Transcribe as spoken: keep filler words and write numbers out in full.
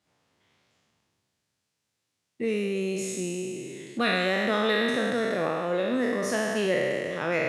Sí. Bueno, ya no hablemos tanto de trabajo, hablemos de cosas divertidas. A ver,